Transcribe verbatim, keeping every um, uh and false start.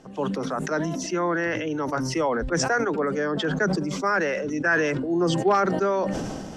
rapporto tra tradizione e innovazione. Quest'anno quello che abbiamo cercato di fare è di dare uno sguardo